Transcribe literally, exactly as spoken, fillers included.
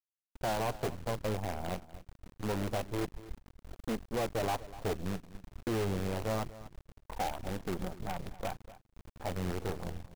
แต่ว่าผมต้องไปหามูลนิธิคิดว่าจะรับผมเองแล้วก็ขอหนังสือหมดงานจากทางนี้ถูกไหม